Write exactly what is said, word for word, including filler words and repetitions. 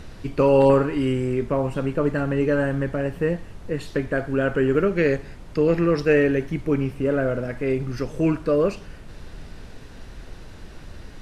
y Thor y vamos, a mí Capitán América también me parece espectacular, pero yo creo que todos los del equipo inicial, la verdad que incluso Hulk, todos